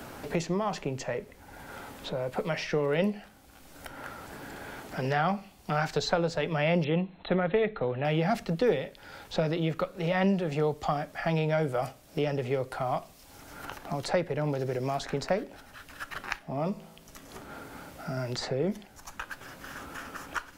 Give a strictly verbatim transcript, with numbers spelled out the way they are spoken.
A piece of masking tape. So I put my straw in, and now I have to sellotape my engine to my vehicle. Now you have to do it so that you've got the end of your pipe hanging over the end of your cart. I'll tape it on with a bit of masking tape. One and two.